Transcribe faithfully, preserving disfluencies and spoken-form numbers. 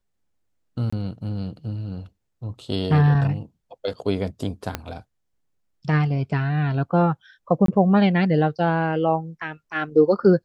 อืมอืมอืมโอเคได้เดี๋ยวต้องเอาไปคุยกันจริงจังละได้เลยจ้าแล้วก็ขอบคุณพงษ์มากเลยนะเดี๋ยวเราจะลองตามตามดูก็คือ